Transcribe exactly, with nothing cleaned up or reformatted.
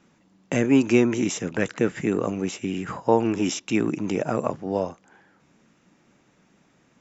every game is a battlefield on which he hone his skill in the art of war